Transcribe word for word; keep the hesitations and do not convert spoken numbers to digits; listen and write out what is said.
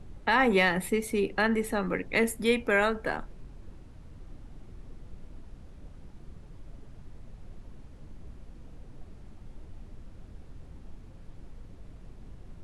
Ah, ya, sí, sí, Andy Samberg. Es Jay Peralta.